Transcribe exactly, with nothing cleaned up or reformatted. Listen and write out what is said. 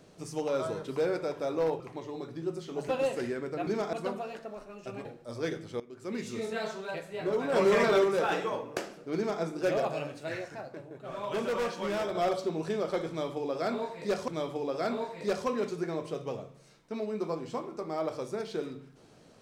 זה סבורה הזאת, שבאמת אתה לא, כמו שהוא מגדיר את זה, שלא תסיים את המילים. מה אתה מברך את הברכה הראשונה? אז רגע, אתה שואל בקסמית. מי שיודע שהוא לא יצליח. מעולה, מעולה. אתם יודעים מה? אז רגע. לא, אבל המצווה היא אחת. בוא נדבר שנייה על המהלך שאתם הולכים, ואחר כך נעבור לר"ן, כי יכול להיות שזה גם הפשט בר"ן. אתם אומרים דבר ראשון, את המהלך הזה של